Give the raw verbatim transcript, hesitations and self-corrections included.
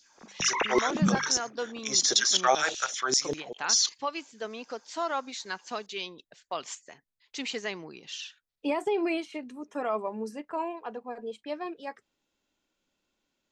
Może zacznę od Dominiki, ponieważ kobieta. Powiedz, Dominiko, co robisz na co dzień w Polsce? Czym się zajmujesz? Ja zajmuję się dwutorowo, muzyką, a dokładnie śpiewem i